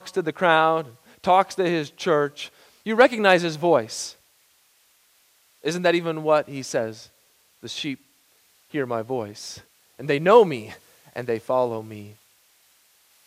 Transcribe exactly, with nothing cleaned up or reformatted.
to the crowd, talks to his church, you recognize his voice. Isn't that even what he says? The sheep hear my voice, and they know me, and they follow me.